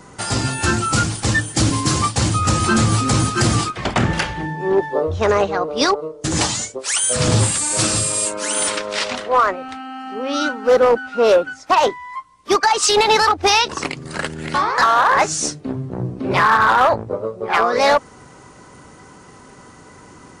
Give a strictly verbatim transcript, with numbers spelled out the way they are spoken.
Can I help you? One, three little pigs. Hey, you guys seen any little pigs? Us? No, no little